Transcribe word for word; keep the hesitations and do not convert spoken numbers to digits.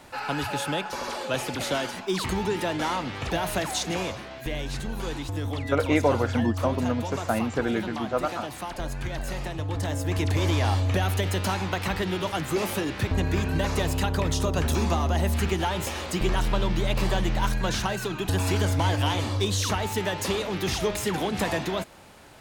Hat nicht geschmeckt? Weißt du Bescheid? Ich google deinen Namen. बर्फ heißt Schnee. Wer ich du würde ich eine Runde. चलो एक और question पूछता हूँ, तुमने मुझसे साइंस से रिलेटेड पूछा था ना. Dein Vater ist P R Z, deine Mutter ist Wikipedia. Bärf denkt seit Tagen bei Kacke nur noch an Würfel. Pickt nen Beat, merkt er ist Kacke und stolpert drüber. Aber heftige Lines, die gehen achtmal um die Ecke, da liegt achtmal Scheiße und du triffst jedes Mal rein. Ich scheiße in dein Tee und du schluckst ihn runter, denn du hast